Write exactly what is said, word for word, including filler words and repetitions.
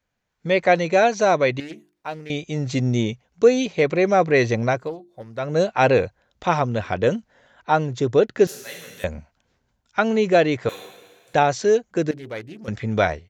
मेकानिकआ जा बायदि आंनि इन्जिननि बै हेब्रे-माब्रे जेंनाखौ हमदांनो आरो फाहामनो हादों, आं जोबोद गोजोन्नाय मोनदों। आंनि गारिखौ दासो गोदोनि बायदि मोनफिनबाय।